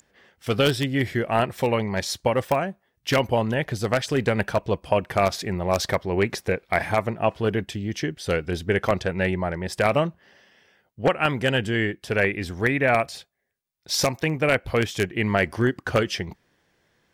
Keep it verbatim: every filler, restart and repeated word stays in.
For those of you who aren't following my Spotify, jump on there because I've actually done a couple of podcasts in the last couple of weeks that I haven't uploaded to YouTube. So there's a bit of content there you might have missed out on. What I'm going to do today is read out something that I posted in my group coaching.